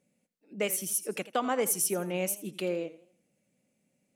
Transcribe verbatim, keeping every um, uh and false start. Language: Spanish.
decis- que toma decisiones y que